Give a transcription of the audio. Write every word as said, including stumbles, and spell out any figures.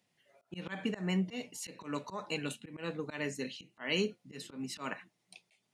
Y rápidamente se colocó en los primeros lugares del hit parade de su emisora.